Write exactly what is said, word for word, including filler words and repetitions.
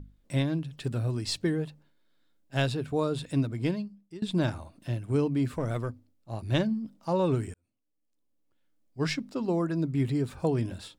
and to the Holy Spirit, as it was in the beginning, is now, and will be forever. Amen. Alleluia. Worship the Lord in the beauty of holiness.